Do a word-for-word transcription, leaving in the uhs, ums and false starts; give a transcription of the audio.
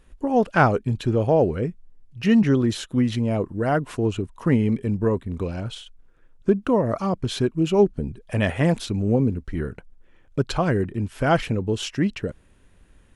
crawled out into the hallway, gingerly squeezing out ragfuls of cream in broken glass. The door opposite was opened, and a handsome woman appeared, attired in fashionable street dress.